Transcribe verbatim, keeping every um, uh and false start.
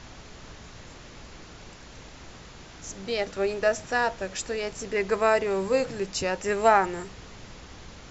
сбер твой недостаток что я тебе говорю выключи от ивана